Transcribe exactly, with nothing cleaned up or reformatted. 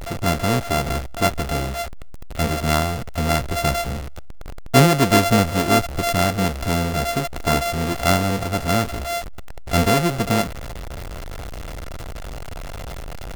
The plantation, separately, and is now in our possession. In the division of the earth Poseidon obtained a fifth portion, the island of Atlantis, and though he could not